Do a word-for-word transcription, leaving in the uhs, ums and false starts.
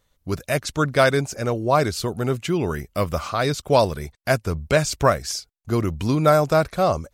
With expert guidance and a wide assortment of jewelry of the highest quality at the best price. Go to Blue Nile dot com